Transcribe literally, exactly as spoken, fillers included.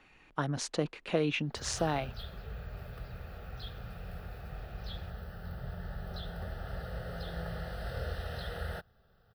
I must take occasion to say.